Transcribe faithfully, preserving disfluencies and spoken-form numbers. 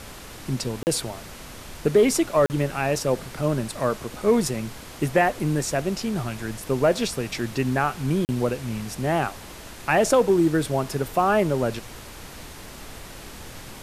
until this one. The basic argument I S L proponents are proposing is that in the seventeen hundreds, the legislature did not mean what it means now. I S L believers want to define the legislature